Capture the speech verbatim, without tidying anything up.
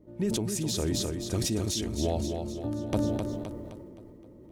呢一種思緒就好似有個漩渦，不不不。